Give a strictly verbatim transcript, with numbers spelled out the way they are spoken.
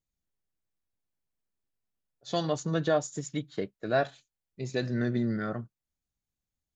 Sonrasında Justice League çektiler. İzledin mi bilmiyorum.